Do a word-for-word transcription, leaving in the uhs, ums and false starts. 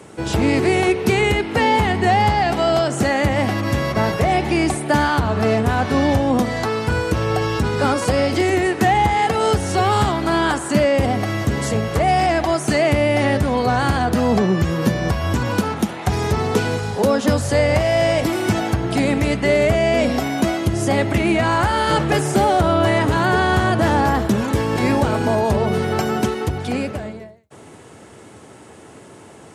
Tive que perder você pra ver que estava errado. Cansei de ver o sol nascer sem ter você do lado. Hoje eu sei que me dei sempre a pessoa errada e o amor que ganhei.